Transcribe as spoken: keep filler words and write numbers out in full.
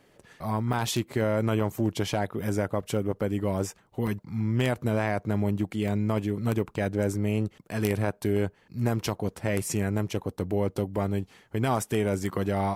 A másik nagyon furcsaság ezzel kapcsolatban pedig az, hogy miért ne lehetne mondjuk ilyen nagy, nagyobb kedvezmény elérhető nem csak ott helyszínen, nem csak ott a boltokban, hogy, hogy ne azt érezzük, hogy a,